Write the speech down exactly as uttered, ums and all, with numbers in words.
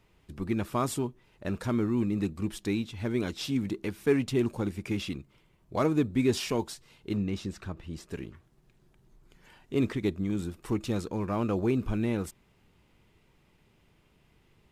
Burkina Faso and Cameroon in the group stage, having achieved a fairy tale qualification, one of the biggest shocks in Nations Cup history. In cricket news, Proteas all-rounder Wayne Parnell